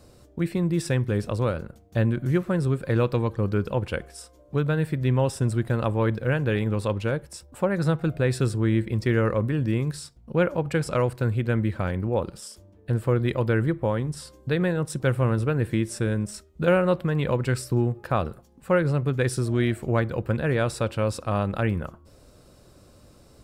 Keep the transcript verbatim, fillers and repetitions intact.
within the same place as well. And viewpoints with a lot of occluded objects will benefit the most since we can avoid rendering those objects, for example places with interior or buildings where objects are often hidden behind walls. And for the other viewpoints, they may not see performance benefits since there are not many objects to cull, for example places with wide open areas such as an arena.